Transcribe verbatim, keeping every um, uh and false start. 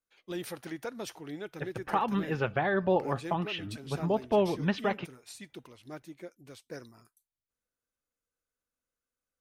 La infertilitat masculina també té tractament. If the problem is a variable or function with multiple misrecognitions intracitoplasmàtica d'esperma.